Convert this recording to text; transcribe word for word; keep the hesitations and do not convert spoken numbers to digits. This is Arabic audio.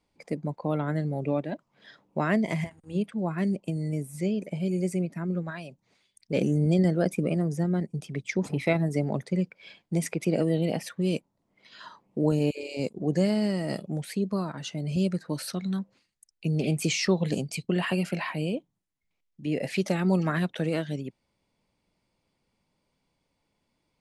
أكتب مقال عن الموضوع ده، وعن أهميته، وعن إن إزاي الأهالي لازم يتعاملوا معاه، لإننا دلوقتي بقينا في زمن أنتِ بتشوفي فعلًا زي ما قُلت لِك ناس كتير أوي غير أسوياء، و وده مصيبة عشان هي بتوصّلنا إن أنتِ الشغل، أنتِ كل حاجة في الحياة بيبقى في تعامل معاها بطريقة غريبة.